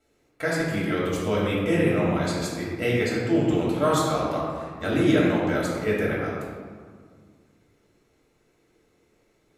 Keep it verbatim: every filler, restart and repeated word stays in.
Käsikirjoitus toimii erinomaisesti, eikä se tuntunut raskalta ja liian nopeasti etenevältä.